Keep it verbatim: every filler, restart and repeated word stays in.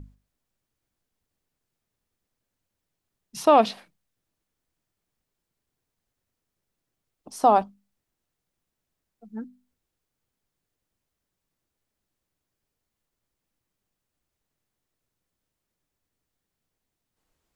Sor. Sor. Hı hı.